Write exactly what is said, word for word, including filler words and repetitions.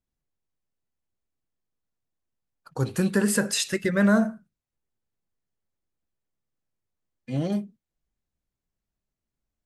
كنت انت لسه بتشتكي منها؟ مم؟